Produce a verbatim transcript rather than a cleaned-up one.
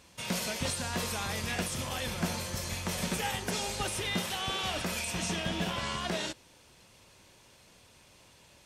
Vergiss all deine Träume, denn du musst hier raus zwischen Abend.